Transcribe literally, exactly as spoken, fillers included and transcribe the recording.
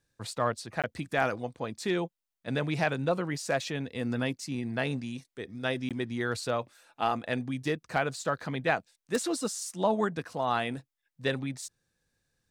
or starts. It kind of peaked out at one point two. And then we had another recession in the nineteen ninety, ninety mid-year or so. Um, and we did kind of start coming down. This was a slower decline than we'd